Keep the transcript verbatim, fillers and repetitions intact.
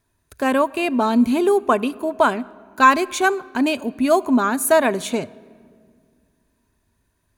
કરો કે બાંધેલું પડીકું પણ કાર્યક્ષમ અને ઉપયોગમાં સરળ છે.